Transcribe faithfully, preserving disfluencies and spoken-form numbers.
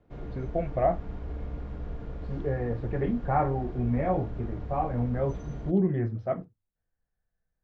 Preciso comprar. É, só que é bem caro. O, o mel que ele fala é um mel tipo, puro mesmo, sabe?